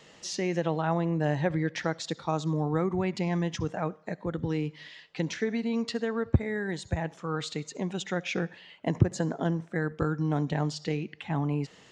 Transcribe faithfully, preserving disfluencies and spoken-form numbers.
say that allowing the heavier trucks to cause more roadway damage without equitably contributing to their repair is bad for our state's infrastructure and puts an unfair burden on downstate counties.